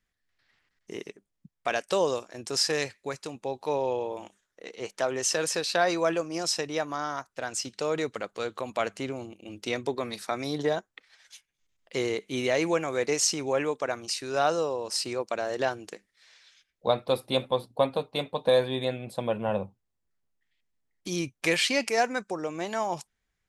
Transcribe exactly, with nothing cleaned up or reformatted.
eh, para todo. Entonces cuesta un poco eh, establecerse allá. Igual lo mío sería más transitorio para poder compartir un, un tiempo con mi familia. Eh, y de ahí, bueno, veré si vuelvo para mi ciudad o sigo para adelante. ¿Cuántos tiempos, cuánto tiempo te ves viviendo en San Bernardo? Y querría quedarme por lo menos